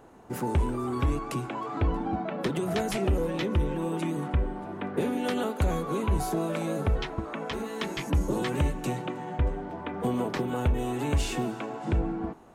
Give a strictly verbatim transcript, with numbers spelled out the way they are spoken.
For you, Ricky. Would you fancy rolling me, Lord, you? Baby, no, no, can't give me so you. Oh, Ricky. I'm up on my new issue.